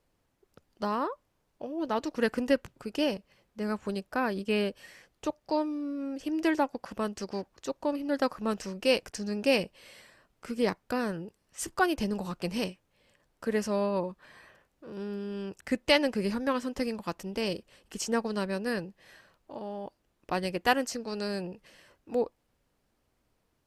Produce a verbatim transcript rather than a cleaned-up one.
나? 어, 나도 그래. 근데 그게 내가 보니까 이게 조금 힘들다고 그만두고 조금 힘들다고 그만두는 게, 두는 게 그게 약간 습관이 되는 것 같긴 해. 그래서 음, 그때는 그게 현명한 선택인 것 같은데 이게 지나고 나면은 어, 만약에 다른 친구는 뭐